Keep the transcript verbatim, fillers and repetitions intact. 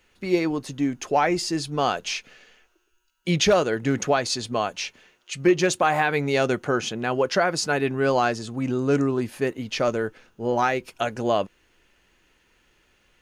be able to do twice as much, each other do twice as much, just by having the other person. Now, what Travis and I didn't realize is we literally fit each other like a glove.